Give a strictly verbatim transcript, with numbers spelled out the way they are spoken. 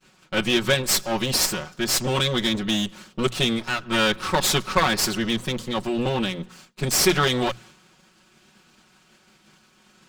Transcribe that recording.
uh, the events of Easter. This morning we're going to be looking at the cross of Christ, as we've been thinking of all morning, considering what